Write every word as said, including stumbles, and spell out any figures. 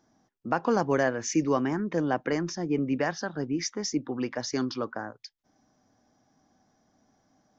Va col·laborar assíduament en la premsa i en diverses revistes i publicacions locals.